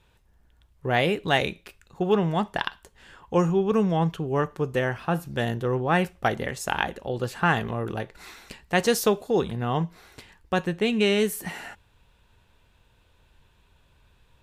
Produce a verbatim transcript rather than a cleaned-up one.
right? Like, who wouldn't want that? Or who wouldn't want to work with their husband or wife by their side all the time? Or like, that's just so cool, you know? But the thing is,